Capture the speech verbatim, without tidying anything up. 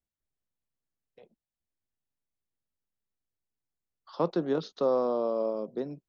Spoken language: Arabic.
خاطب يا اسطى بنت